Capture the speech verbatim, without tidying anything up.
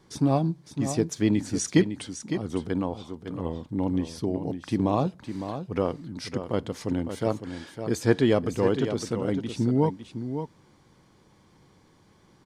Ausnahmen, die es jetzt wenigstens gibt, also wenn auch äh, noch nicht so optimal oder ein Stück weit davon entfernt. Es hätte ja bedeutet, dass dann eigentlich nur